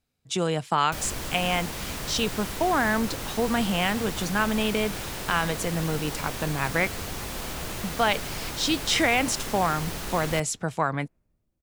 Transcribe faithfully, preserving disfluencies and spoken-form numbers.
Julia Fox, and she performed Hold My Hand, which was nominated. Um, it's in the movie Top Gun Maverick. But she transformed for this performance.